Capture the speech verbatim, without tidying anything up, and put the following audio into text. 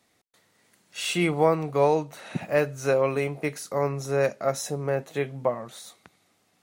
She won gold at the Olympics on the asymmetric bars.